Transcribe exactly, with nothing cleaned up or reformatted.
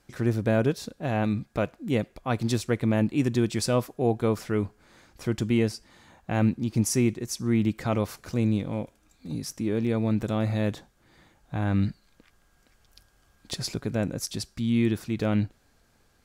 secretive about it. Um, but yeah, I can just recommend either do it yourself or go through through Tobias. Um, you can see it, it's really cut off cleanly. Or here's the earlier one that I had. Um, just look at that. That's just beautifully done.